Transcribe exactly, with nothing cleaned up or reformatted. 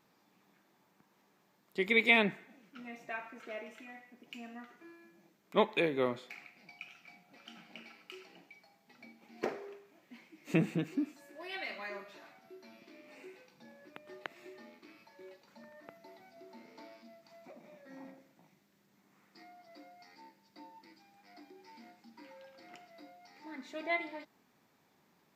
Kick it again. You gonna stop because Daddy's here with the camera? Oh, there it goes. Slam it, why don't you? Come on, show Daddy how.